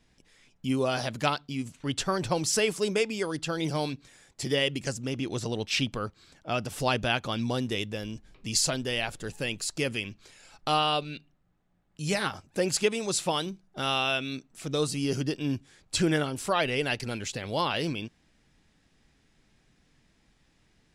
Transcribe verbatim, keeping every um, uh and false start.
you uh, have got you've returned home safely. Maybe you're returning home today because maybe it was a little cheaper uh, to fly back on Monday than the Sunday after Thanksgiving. Um, yeah, Thanksgiving was fun. Um, for those of you who didn't tune in on Friday, and I can understand why. I mean,